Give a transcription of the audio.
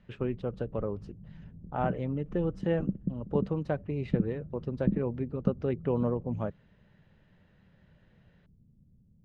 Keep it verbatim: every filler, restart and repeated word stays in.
শরীরচর্চা করা উচিত। আর এমনিতে হচ্ছে উম, প্রথম চাকরি হিসেবে প্রথম চাকরির অভিজ্ঞতা তো একটু অন্যরকম হয়।